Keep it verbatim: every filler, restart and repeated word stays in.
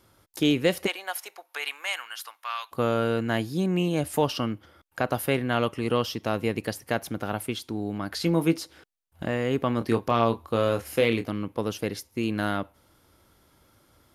Και η δεύτερη είναι αυτή που περιμένουν στον ΠΑΟΚ ε, να γίνει εφόσον καταφέρει να ολοκληρώσει τα διαδικαστικά της μεταγραφής του Μαξίμοβιτς. Ε, είπαμε ότι ο ΠΑΟΚ ε, θέλει τον ποδοσφαιριστή να